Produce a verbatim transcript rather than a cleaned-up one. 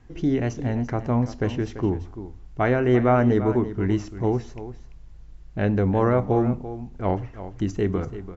P S N Katong Special School, Paya Lebar Neighbourhood Police Post, and the Moral Home of Disabled.